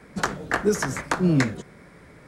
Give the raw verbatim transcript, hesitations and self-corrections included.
This is... Mm.